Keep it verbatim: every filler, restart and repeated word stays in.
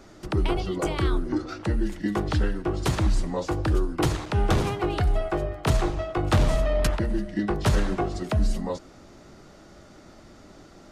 Enemy down. Enemy in the chambers, increasing my security. Enemy. Enemy in the chambers, increasing my